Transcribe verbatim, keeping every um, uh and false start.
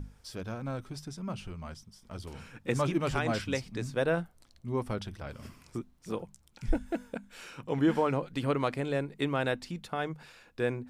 Das Wetter an der Küste ist immer schön meistens. Also es immer, gibt immer kein schlechtes hm? Wetter. Nur falsche Kleidung. So. Und wir wollen dich heute mal kennenlernen in meiner Tea Time, denn